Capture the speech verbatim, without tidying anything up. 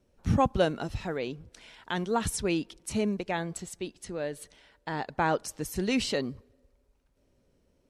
problem of hurry. And last week, Tim began to speak to us uh, about the solution.